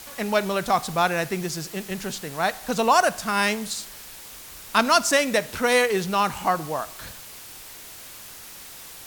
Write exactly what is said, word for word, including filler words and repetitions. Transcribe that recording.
and what Miller talks about, and I think this is in- interesting, right? Because a lot of times, I'm not saying that prayer is not hard work.